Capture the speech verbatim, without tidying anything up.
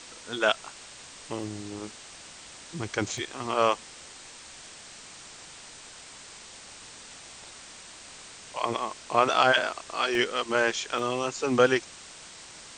لا. آه، ما كان في اه انا انا أي... أي... ماشي. انا مثلا بقالي